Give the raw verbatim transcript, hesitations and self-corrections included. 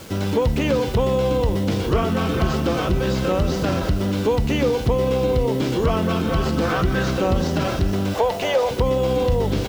Pokioko, run, run, run, run, Mister Star. Pokioko, run, run, run, run, Mister Star. Pokioko.